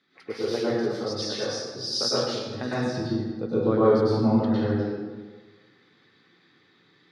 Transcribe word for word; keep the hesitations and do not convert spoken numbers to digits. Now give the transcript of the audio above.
The layers of stress is such intensity that the boy was momentarily